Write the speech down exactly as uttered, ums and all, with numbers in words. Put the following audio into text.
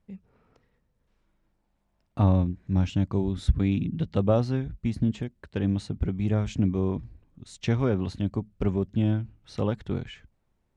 A máš nějakou svoji databázi písniček, kterými se probíráš, nebo z čeho je vlastně jako prvotně selektuješ?